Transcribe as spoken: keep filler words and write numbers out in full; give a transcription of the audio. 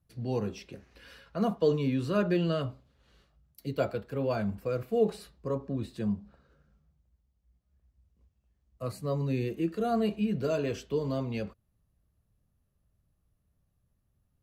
сборочки. Она вполне юзабельна. Итак, открываем Firefox, пропустим основные экраны и далее, что нам необходимо.